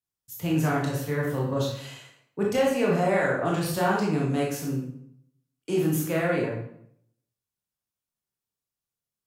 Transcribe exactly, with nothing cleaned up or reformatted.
things aren't as fearful. But with Desi O'Hare, understanding him makes him even scarier.